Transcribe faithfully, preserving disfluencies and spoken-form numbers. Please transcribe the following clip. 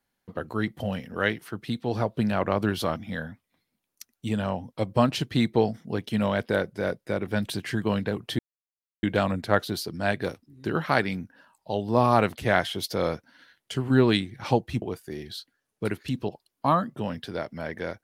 a great point, right? For people helping out others on here, you know, a bunch of people like, you know, at that, that, that event that you're going out to down in Texas, the Mega, they're hiding a lot of cash just to, to really help people with these. But if people aren't going to that Mega,